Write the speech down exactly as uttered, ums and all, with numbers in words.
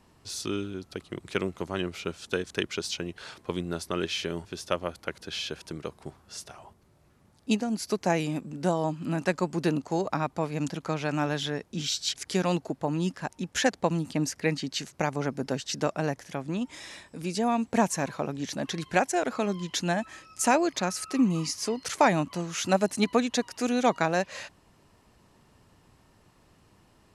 Z takim ukierunkowaniem, że w tej, w tej przestrzeni powinna znaleźć się wystawa. Tak też się w tym roku stało. Idąc tutaj do tego budynku, a powiem tylko, że należy iść w kierunku pomnika i przed pomnikiem skręcić w prawo, żeby dojść do elektrowni, widziałam prace archeologiczne, czyli prace archeologiczne cały czas w tym miejscu trwają. To już nawet nie policzę, który rok, ale